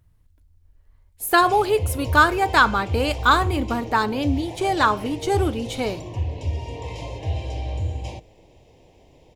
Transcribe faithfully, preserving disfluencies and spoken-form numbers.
સામૂહિક સ્વીકાર્યતા માટે આ નિર્ભરતાને નીચે લાવવી જરૂરી છે.